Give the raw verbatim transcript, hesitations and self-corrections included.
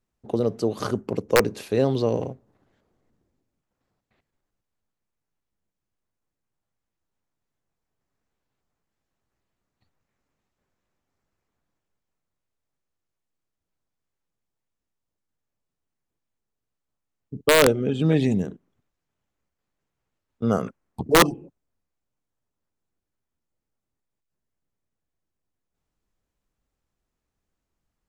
coisa no teu repertório de filmes ou. Olha, mas imagina, não, terror,